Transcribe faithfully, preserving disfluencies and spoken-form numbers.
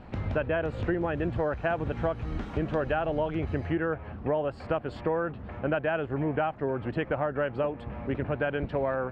That data is streamlined into our cab of the truck, into our data logging computer where all this stuff is stored, and that data is removed afterwards. We take the hard drives out, we can put that into our